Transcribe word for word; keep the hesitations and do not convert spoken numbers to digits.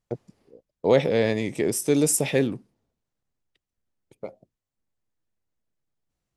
وح... يعني ستيل لسه حلو. ف-